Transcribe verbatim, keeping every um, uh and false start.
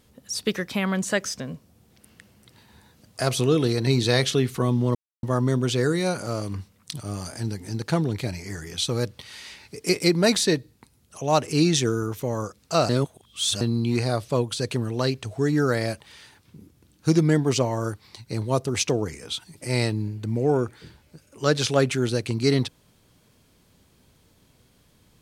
Speaker Cameron Sexton. Absolutely, and he's actually from one of our members' area um, uh, in the in the Cumberland County area. So it, it it makes it a lot easier for us, and you have folks that can relate to where you're at, who the members are, and what their story is. And the more legislatures that can get into